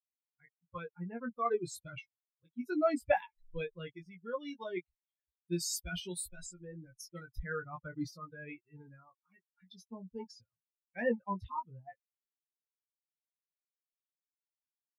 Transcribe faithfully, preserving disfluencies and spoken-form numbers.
I, but I never thought he was special. Like, he's a nice back, but, like, is he really, like, this special specimen that's going to tear it up every Sunday in and out? I, I just don't think so. And on top of that,